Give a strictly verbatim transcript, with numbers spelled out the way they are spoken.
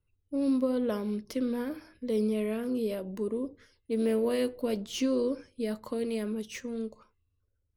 Umbo la mtima lenye rangi ya buluu limewekwa juu ya koni ya machungwa.